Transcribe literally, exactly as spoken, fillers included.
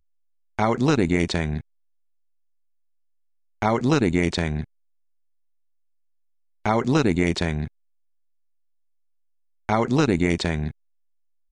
Outlitigating. Outlitigating. Outlitigating. Outlitigating.